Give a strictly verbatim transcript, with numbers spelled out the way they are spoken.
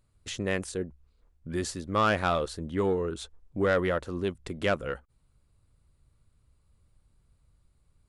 She answered, "This is my house and yours, where we are to live together."